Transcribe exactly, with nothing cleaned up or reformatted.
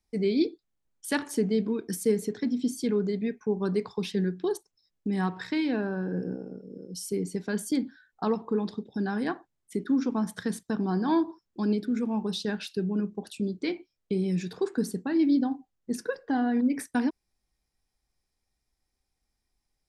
C D I. Certes, c'est débou- c'est- c'est très difficile au début pour décrocher le poste, mais après, euh, c'est c'est facile. Alors que l'entrepreneuriat, c'est toujours un stress permanent, on est toujours en recherche de bonnes opportunités, et je trouve que c'est pas évident. Est-ce que tu as une expérience?